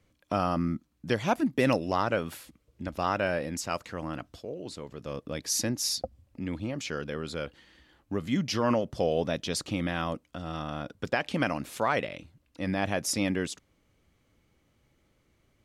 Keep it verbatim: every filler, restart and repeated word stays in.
um, there haven't been a lot of Nevada and South Carolina polls over the like since New Hampshire. There was a Review Journal poll that just came out, uh, but that came out on Friday, and that had Sanders